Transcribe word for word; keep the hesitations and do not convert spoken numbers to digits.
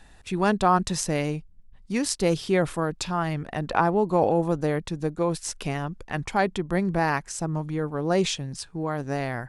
She went on to say, "You stay here for a time, and I will go over there to the ghosts' camp and try to bring back some of your relations who are there."